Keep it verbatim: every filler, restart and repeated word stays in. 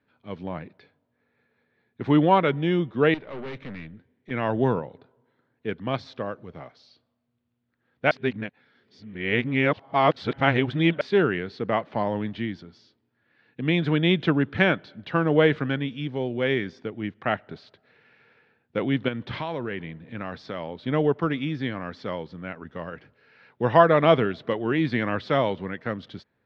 of light. If we want a new great awakening in our world, it must start with us. That's the serious about following Jesus. It means we need to repent and turn away from any evil ways that we've practiced, that we've been tolerating in ourselves. You know, we're pretty easy on ourselves in that regard. We're hard on others, but we're easy on ourselves when it comes to